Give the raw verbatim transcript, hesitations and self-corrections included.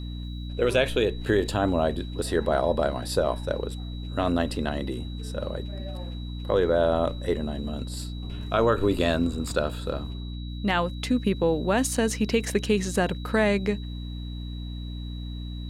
There was actually a period of time when I was here by all by myself. That was around nineteen ninety, so I probably about eight or nine months. I worked weekends and stuff, so. Now with two people, Wes says he takes the cases out of Craig